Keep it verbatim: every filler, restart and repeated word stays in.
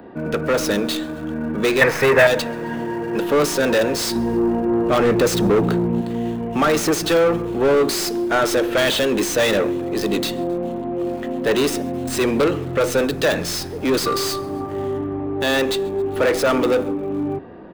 the present, we can say that in the first sentence on your textbook, my sister works as a fashion designer, isn't it? That is simple present tense uses. And for example, the